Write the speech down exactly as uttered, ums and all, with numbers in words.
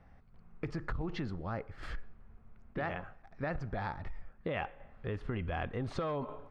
It's a coach's wife. That yeah. That's bad. Yeah, it's pretty bad. And so